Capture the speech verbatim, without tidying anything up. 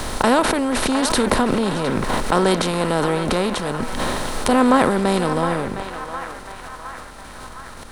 I often refused to accompany him, alleging another engagement, that I might remain alone.